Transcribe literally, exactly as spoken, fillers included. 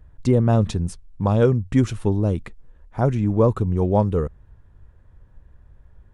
Dear mountains, my own beautiful lake, how do you welcome your wanderer?